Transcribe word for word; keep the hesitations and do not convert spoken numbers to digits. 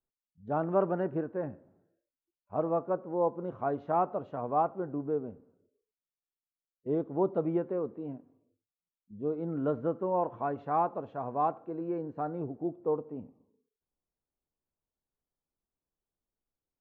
جانور بنے پھرتے ہیں، ہر وقت وہ اپنی خواہشات اور شہوات میں ڈوبے ہوئے ہیں۔ ایک وہ طبیعتیں ہوتی ہیں جو ان لذتوں اور خواہشات اور شہوات کے لیے انسانی حقوق توڑتی ہیں۔